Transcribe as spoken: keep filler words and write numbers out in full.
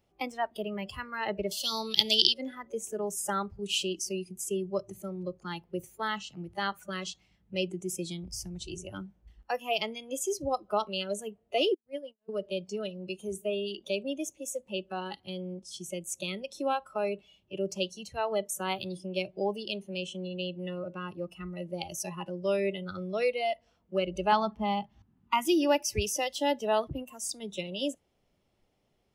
Ended up getting my camera, a bit of film, and they even had this little sample sheet so you could see what the film looked like with flash and without flash. Made the decision so much easier. Okay, and then this is what got me. I was like, they really know what they're doing, because they gave me this piece of paper and she said, scan the Q R code. It'll take you to our website and you can get all the information you need to know about your camera there. So how to load and unload it, where to develop it. As a U X researcher developing customer journeys,